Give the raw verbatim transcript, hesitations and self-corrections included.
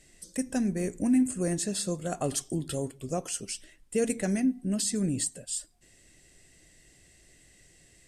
Té també una influència sobre els ultraortodoxos, teòricament no sionistes.